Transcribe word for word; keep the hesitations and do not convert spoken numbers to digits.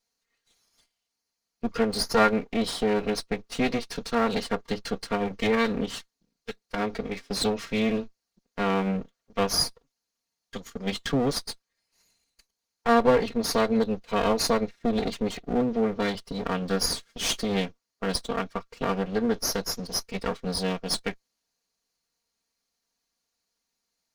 Du könntest sagen, ich äh, respektiere dich total, ich habe dich total gern, ich bedanke mich für so viel, ähm, was du für mich tust. Aber ich muss sagen, mit ein paar Aussagen fühle ich mich unwohl, weil ich die anders verstehe. Weißt du, einfach klare Limits setzen, das geht auf eine sehr respekt